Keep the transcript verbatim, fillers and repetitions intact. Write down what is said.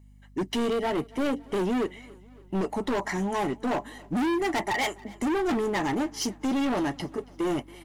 受け入れられてっていうことを考えると、みんなが誰でもがみんながね、知ってるような曲って、